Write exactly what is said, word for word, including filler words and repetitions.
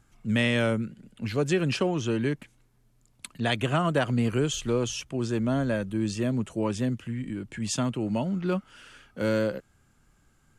Mais euh, je vais dire une chose, Luc. La grande armée russe, là, supposément la deuxième ou troisième plus puissante au monde, là, euh,